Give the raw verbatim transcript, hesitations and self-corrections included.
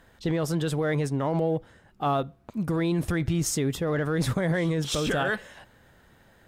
Jimmy Olsen just wearing his normal uh, green three-piece suit or whatever he's wearing, his bow tie. Sure.